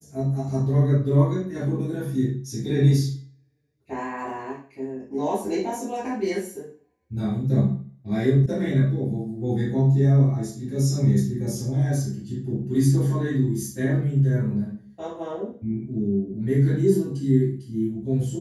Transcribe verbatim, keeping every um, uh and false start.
A, a, a droga droga é a pornografia. Você crê nisso? Caraca. Nossa, nem passou pela cabeça. Não, então. Aí eu também, né? Pô, vou, vou ver qual que é a, a explicação. E a explicação é essa, que tipo, por isso que eu falei do externo e interno, né? Aham. O, o mecanismo que, que o consumo